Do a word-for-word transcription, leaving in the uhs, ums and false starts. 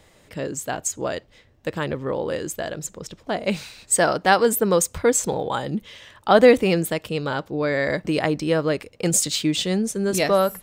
because that's what the kind of role is that I'm supposed to play. So that was the most personal one. Other themes that came up were the idea of like institutions in this yes. book.